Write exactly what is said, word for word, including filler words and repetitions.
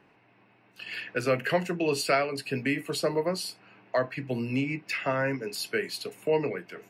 As uncomfortable as silence can be for some of us, our people need time and space to formulate their